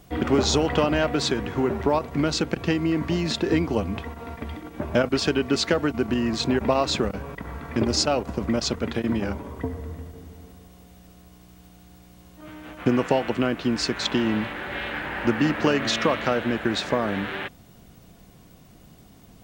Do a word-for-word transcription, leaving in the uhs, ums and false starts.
It was Zoltan Abbasid who had brought the Mesopotamian bees to England. Abbasid had discovered the bees near Basra, in the south of Mesopotamia. In the fall of nineteen sixteen, the bee plague struck Hivemaker's farm.